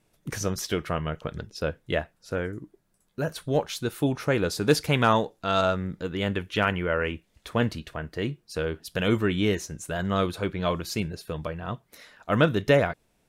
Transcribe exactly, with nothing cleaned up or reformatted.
because I'm still trying my equipment. So yeah, so let's watch the full trailer. So this came out um, at the end of January twenty twenty, so it's been over a year since then. I was hoping I would have seen this film by now. I remember the day